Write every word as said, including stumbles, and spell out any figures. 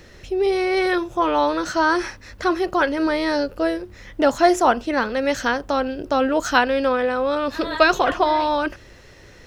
พี่เมย์ขอร้องนะคะทำให้ก่อนได้ไหมอ่ะก็เดี๋ยวค่อยสอนทีหลังได้ไหมคะตอนตอนลูกค้าน้อยๆแล้วอ่ะก้อยขอโทษ